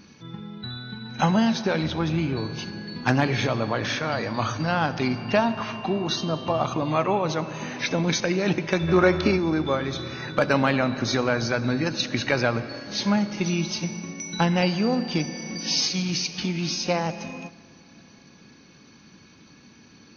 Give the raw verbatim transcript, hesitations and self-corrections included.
А мы остались возле елки. Она лежала большая, мохнатая, и так вкусно пахло морозом, что мы стояли, как дураки, и улыбались. Потом Аленка взялась за одну веточку и сказала: смотрите, а на елке сиськи висят.